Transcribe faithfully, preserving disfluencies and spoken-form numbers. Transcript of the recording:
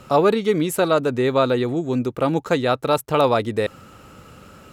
ಅವರಿಗೆ ಮೀಸಲಾದ ದೇವಾಲಯವು ಒಂದು ಪ್ರಮುಖ ಯಾತ್ರಾ ಸ್ಥಳವಾಗಿದೆ.